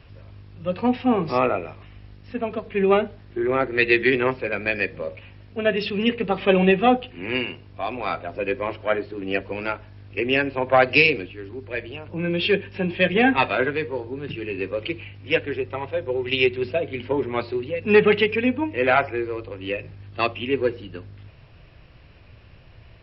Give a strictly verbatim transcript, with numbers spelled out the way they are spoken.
Votre enfance. Oh là là. C'est encore plus loin. Plus loin que mes débuts, non, c'est la même époque. On a des souvenirs que parfois l'on évoque. Mmh, pas moi, car ça dépend, je crois, des souvenirs qu'on a. Les miens ne sont pas gays, monsieur, je vous préviens. Oh, mais monsieur, ça ne fait rien. Ah bah, je vais pour vous, monsieur, les évoquer. Dire que j'ai tant fait pour oublier tout ça et qu'il faut que je m'en souvienne. N'évoquez que les bons. Hélas, les autres viennent. Tant pis, les voici donc.